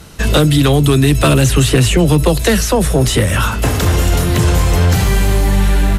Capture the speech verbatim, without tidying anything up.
Un bilan donné par l'association Reporters sans frontières.